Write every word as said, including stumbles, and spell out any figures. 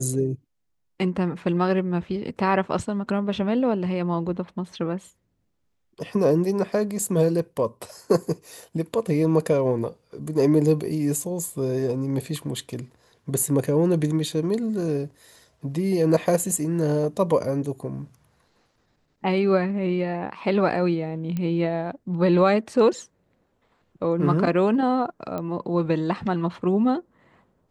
ازاي؟ انت في المغرب ما في تعرف اصلا مكرونه بشاميل ولا هي موجوده في مصر بس؟ احنا عندنا حاجة اسمها ليباط. ليباط هي المكرونة بنعملها بأي صوص، آه، يعني ما فيش مشكل. بس مكرونة بالبشاميل، آه، دي أنا حاسس إنها طبق عندكم. ايوه، هي حلوه قوي يعني، هي بالوايت صوص مهم. والمكرونه، آه، م- وباللحمه المفرومه.